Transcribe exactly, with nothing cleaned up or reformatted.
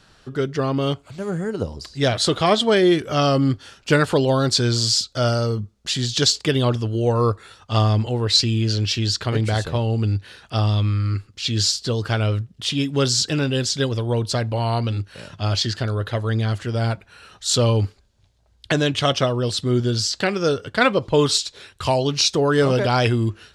good drama. I've never heard of those. Yeah. So Causeway, um, Jennifer Lawrence is, uh, she's just getting out of the war, um, overseas, and she's coming back home, and, um, she's still kind of, she was in an incident with a roadside bomb, and, yeah. uh, she's kind of recovering after that. So, and then Cha Cha Real Smooth is kind of the, kind of a post college story of okay. a guy who